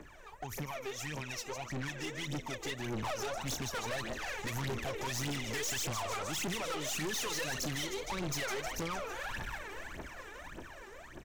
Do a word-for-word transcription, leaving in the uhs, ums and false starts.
au fur et à mesure, en espérant que le début du côté de Bazar puisse nous permettre de vous le proposer dès ce soir. Vous suivez, madame, monsieur, sur Zen T V en direct.